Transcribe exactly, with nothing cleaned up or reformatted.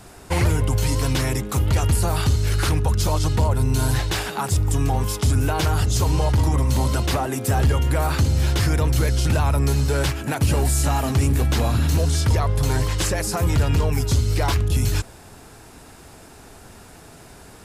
오늘도 비가 내릴 것 같아. 흠뻑 젖어버렸네. 아직도 멈추질 않아. 저 먹구름보다 빨리 달려가. 그럼 될 줄 알았는데 나 겨우 사람인가 봐. 몹시 아프네. 세상이란 놈이 지갑기.